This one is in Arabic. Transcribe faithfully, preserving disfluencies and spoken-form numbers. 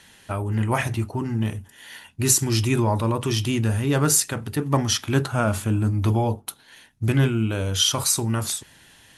او ان الواحد يكون جسمه جديد وعضلاته جديدة. هي بس كانت بتبقى مشكلتها في الانضباط بين ال- الشخص ونفسه.